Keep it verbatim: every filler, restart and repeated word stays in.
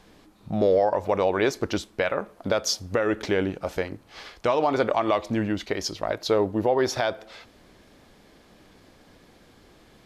more of what it already is, but just better. And that's very clearly a thing. The other one is that it unlocks new use cases, right? So we've always had